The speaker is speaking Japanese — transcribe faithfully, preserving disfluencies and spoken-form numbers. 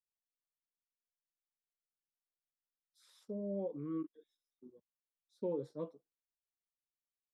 そう、うんですね。そうですね、あと